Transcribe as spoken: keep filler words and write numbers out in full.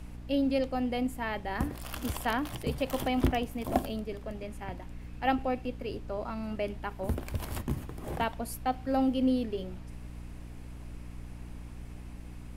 Angel Condensada, isa. So, i-check ko pa yung price nitong Angel Condensada. Parang forty-three ito ang benta ko. Tapos, tatlong giniling.